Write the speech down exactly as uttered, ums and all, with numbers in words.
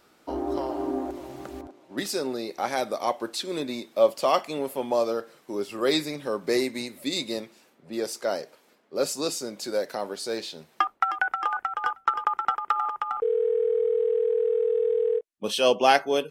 Recently, I had the opportunity of talking with a mother who is raising her baby vegan via Skype. Let's listen to that conversation. Michelle Blackwood,